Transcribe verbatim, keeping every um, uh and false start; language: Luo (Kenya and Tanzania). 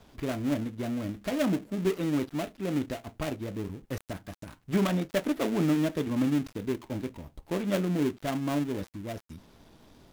piero ang'wen gi ang'wen ka yamo kudho e ng'wech mar kilomita apar gi aboro e saa ka saa. Jumani chakre kawuono nyaka juma manyien tich adek onge koth, koro inyalo moyo cham maonge wasiwasi.